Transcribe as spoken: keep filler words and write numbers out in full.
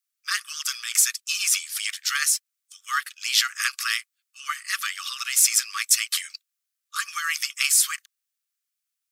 Mack Weldon makes it easy for you to dress for work, leisure, and play, or wherever your holiday season might take you. I'm wearing the Ace Suede